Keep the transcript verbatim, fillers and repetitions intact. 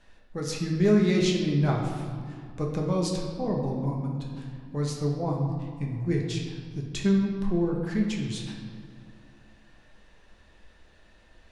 Was humiliation enough? But the most horrible moment was the one in which the two poor creatures